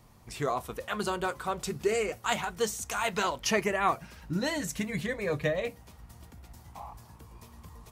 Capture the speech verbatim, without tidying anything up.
Here off of Amazon dot com. Today I have the Skybelt. Check it out. Liz, can you hear me okay?